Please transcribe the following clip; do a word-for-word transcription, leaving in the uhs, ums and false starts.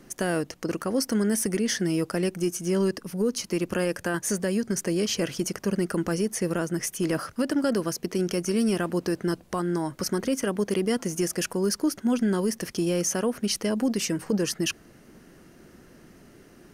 Ставят. Под руководством Инессы Гришиной и ее коллег дети делают в год четыре проекта. Создают настоящие архитектурные композиции в разных стилях. В этом году воспитанники отделения работают над панно. Посмотреть работы ребят из детской школы искусств можно на выставке «Я и Саров. Мечты о будущем» в художественной школе.